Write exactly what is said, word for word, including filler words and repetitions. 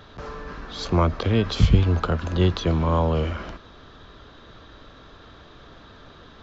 смотреть фильм как дети малые